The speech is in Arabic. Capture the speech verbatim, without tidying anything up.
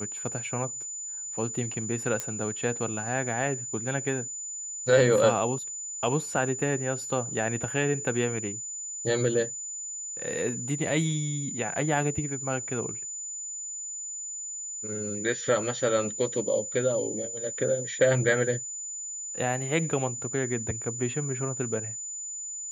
كنتش فاتح شنط، فقلت يمكن بيسرق سندوتشات ولا حاجة، عادي كلنا كده. ايوه. فأبص أبص عليه تاني يا اسطى، يعني تخيل انت بيعمل ايه. يعمل ايه؟ اه، اديني اي يعني اي حاجة تيجي في دماغك كده قول لي. مم، بيسرق مثلا كتب او كده، او بيعمل إيه كده، مش فاهم بيعمل ايه. يعني حجة منطقية جدا، كان بيشم شنط البنات.